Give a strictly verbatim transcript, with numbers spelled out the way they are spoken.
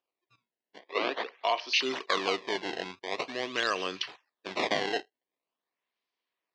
Branch offices are located in Baltimore, Maryland, and Charlotte,